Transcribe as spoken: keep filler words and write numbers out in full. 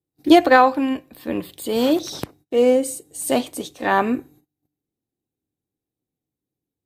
Wir brauchen fünfzig bis sechzig Gramm